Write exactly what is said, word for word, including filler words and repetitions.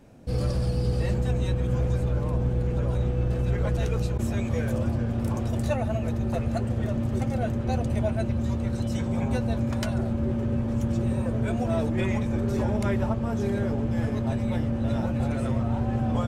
렌즈는 얘들이 좋은 거 써요. 저희가 갤럭시 쓰는 거예요. 토탈을 하는 거예요. 토탈을 한쪽이랑 카메라 따로 개발하니까 거기에 같이 연결되는 거야. 메모리 메모리도. 저거 가이드 한마디를 오늘 마지막입니다.